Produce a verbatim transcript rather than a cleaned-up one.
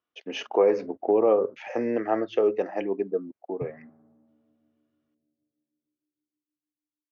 مش مش كويس بالكورة، في حين إن محمد شوقي كان حلو جدًا بالكورة يعني.